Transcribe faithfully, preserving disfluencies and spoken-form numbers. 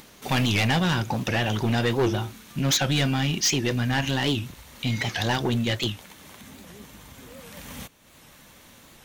Quan hi anava a comprar alguna beguda, no sabia mai si demanar la i en català o en llatí.